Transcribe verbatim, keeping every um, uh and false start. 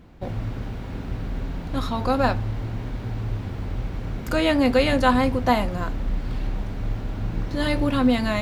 แล้วเขาก็แบบก็ยังไงก็ยังจะให้กูแต่งอะจะให้กูทำยังไง